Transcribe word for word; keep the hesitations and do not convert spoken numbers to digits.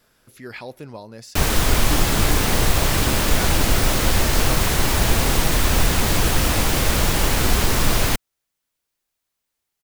for your health and wellness.